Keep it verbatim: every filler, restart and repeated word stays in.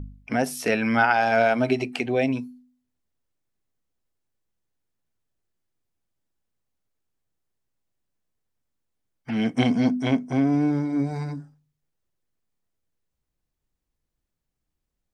مثل مع ماجد الكدواني. م- م- م- م- م.